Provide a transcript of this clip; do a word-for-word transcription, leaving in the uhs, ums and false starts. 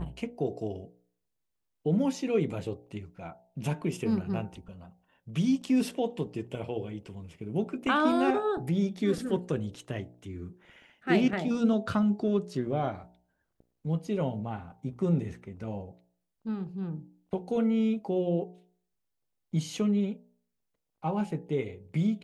結構こう、面白い場所っていうか、ざっくりしてるのは、なんていうかな、B 級スポットって言った方がいいと思うんですけど、僕的な B 級スポットに行きたいっていう、A 級の観光地は、もちろんまあ行くんですけど、そこにこう、一緒に合わせて B